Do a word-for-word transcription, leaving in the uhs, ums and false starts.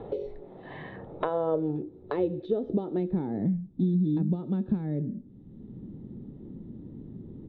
Um, I just bought my car. Mm-hmm. I bought my car